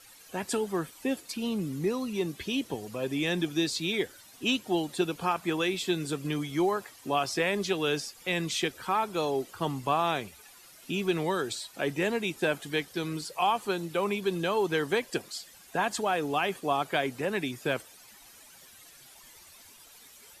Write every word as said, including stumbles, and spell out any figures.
That's over fifteen million people by the end of this year, equal to the populations of New York, Los Angeles, and Chicago combined. Even worse, identity theft victims often don't even know they're victims. That's why LifeLock Identity Theft